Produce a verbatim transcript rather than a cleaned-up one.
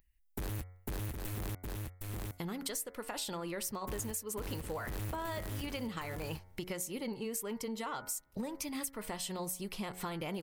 And I'm just the professional your small business was looking for. But you didn't hire me because you didn't use LinkedIn Jobs. LinkedIn has professionals you can't find anywhere.